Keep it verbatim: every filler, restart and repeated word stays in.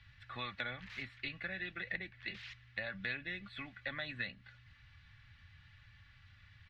Cold Tram is incredibly addictive. Their buildings look amazing.